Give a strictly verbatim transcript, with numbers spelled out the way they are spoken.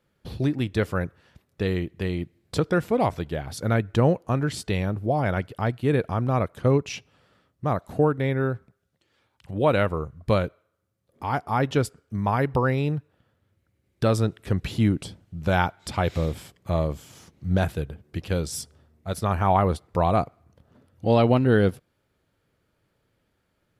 completely different. They they took their foot off the gas, and I don't understand why. And I I get it. I'm not a coach, I'm not a coordinator, whatever. But I I just my brain doesn't compute that type of of method because that's not how I was brought up. Well, I wonder if